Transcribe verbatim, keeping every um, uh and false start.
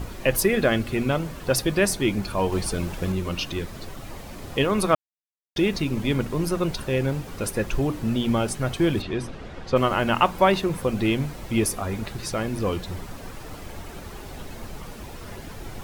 Erzähl deinen Kindern, dass wir deswegen traurig sind, wenn jemand stirbt. In unserer bestätigen wir mit unseren Tränen, dass der Tod niemals natürlich ist, sondern eine Abweichung von dem, wie es eigentlich sein sollte.